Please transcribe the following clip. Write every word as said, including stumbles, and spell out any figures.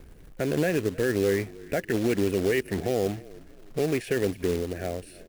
On the night of the burglary, Doctor Wood was away from home, only servants being in the house.